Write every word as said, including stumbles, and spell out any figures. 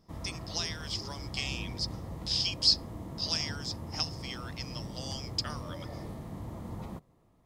players from games keeps players healthier in the long term.